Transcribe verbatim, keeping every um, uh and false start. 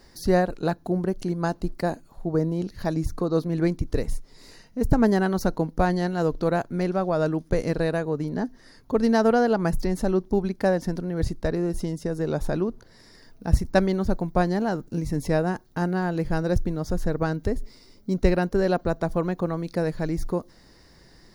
la Cumbre Climática Juvenil Jalisco dos mil veintitrés. Esta mañana nos acompañan la doctora Melba Guadalupe Herrera Godina, coordinadora de la Maestría en Salud Pública del Centro Universitario de Ciencias de la Salud. Así también nos acompaña la licenciada Ana Alejandra Espinosa Cervantes, integrante de la Plataforma Económica de Jalisco.